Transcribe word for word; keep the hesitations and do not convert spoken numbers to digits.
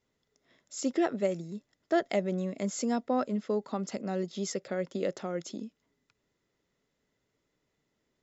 Siglap Valley Third Avenue and Singapore Infocomm Technology Security Authority